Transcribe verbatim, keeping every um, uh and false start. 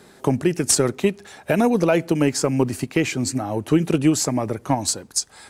completed circuit, and I would like to make some modifications now to introduce some other concepts.